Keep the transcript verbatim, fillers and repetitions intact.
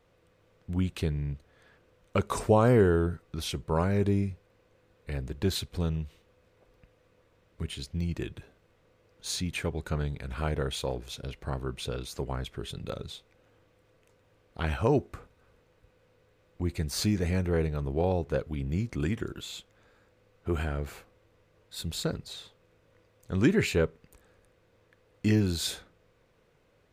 we can acquire the sobriety and the discipline which is needed, see trouble coming and hide ourselves, as Proverbs says the wise person does. I hope we can see the handwriting on the wall that we need leaders who have some sense. And leadership is